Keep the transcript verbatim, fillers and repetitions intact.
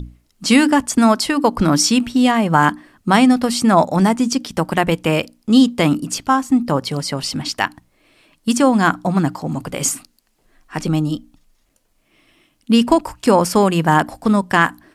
じゅうがつの中国の シーピーアイ は前の年の同じ時期と比べて にてんいちパーセント 上昇しました。以上が主な項目です。はじめに、李克強総理はここのか、